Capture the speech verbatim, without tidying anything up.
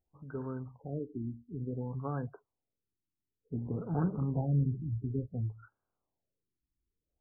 or govern societies in their own right, with their own endowment and possessions.